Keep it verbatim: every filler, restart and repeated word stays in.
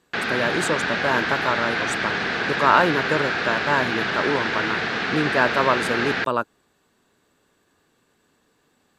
ja isosta pään takaraivosta, joka aina töröttää päähinettä ulompana minkään tavallisen lippala